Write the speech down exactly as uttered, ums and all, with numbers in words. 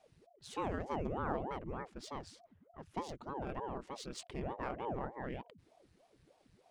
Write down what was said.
sooner than moral metamorphosis. A physical metamorphosis came about in Margaret.